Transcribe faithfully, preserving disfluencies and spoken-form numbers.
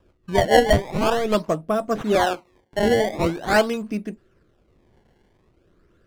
Yaon ang araw ng pagpapasya o ay aming titip